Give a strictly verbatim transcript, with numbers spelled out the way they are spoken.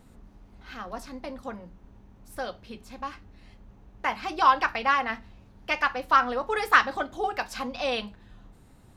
หาว่าฉันเป็นคนเสิร์ฟผิดใช่ปะแต่ถ้าย้อนกลับไปได้นะแกกลับไปฟังเลยว่าผู้โดยสารเป็นคนพูดกับฉันเอง